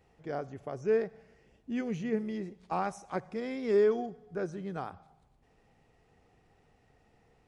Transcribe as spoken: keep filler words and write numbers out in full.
que has de fazer, e ungir-me-ás a quem eu designar.